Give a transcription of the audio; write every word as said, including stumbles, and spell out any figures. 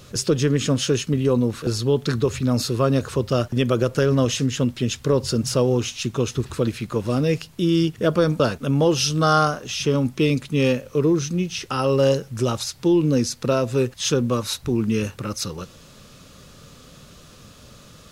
sto dziewięćdziesiąt sześć milionów złotych dofinansowania, kwota niebagatelna, osiemdziesiąt pięć procent całości kosztów kwalifikowanych i ja powiem tak, można się pięknie różnić, ale dla wspólnej sprawy trzeba wspólnie pracować.